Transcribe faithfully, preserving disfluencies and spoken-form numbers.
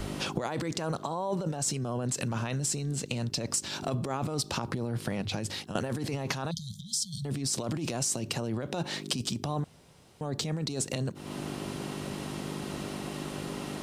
where I break down all the messy moments and behind-the-scenes antics of Bravo's popular franchise. On Everything Iconic, I also interview celebrity guests like Kelly Ripa, Keke Palmer, Cameron Diaz, and